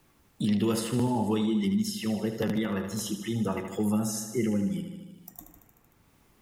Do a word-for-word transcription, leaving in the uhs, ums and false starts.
Il doit souvent envoyer des missions rétablir la discipline dans les provinces éloignées.